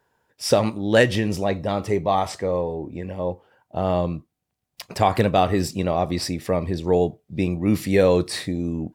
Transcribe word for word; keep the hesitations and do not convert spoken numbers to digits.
some legends like Dante Bosco, you know, um, talking about his, you know, obviously from his role being Rufio to